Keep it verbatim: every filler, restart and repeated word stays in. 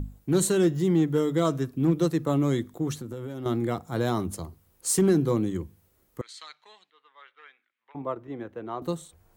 Nëse regjimi i Beogradit nuk do t'i pranojë kushtet e vëna nga aleanca, si mendoni ju? Për sa kohë do të vazhdojnë bombardimet e NATO-s?